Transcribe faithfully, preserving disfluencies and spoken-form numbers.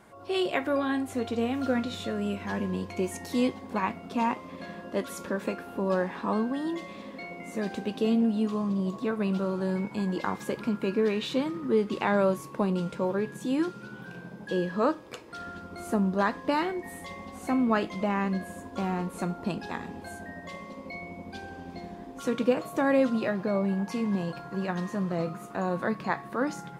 Hey everyone, so today I'm going to show you how to make this cute black cat that's perfect for Halloween. So to begin, you will need your rainbow loom in the offset configuration with the arrows pointing towards you, a hook, some black bands, some white bands, and some pink bands. So to get started, we are going to make the arms and legs of our cat first.